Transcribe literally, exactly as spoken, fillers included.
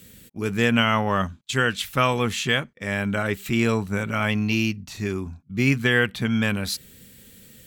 within our church fellowship, and I feel that I need to be there to minister.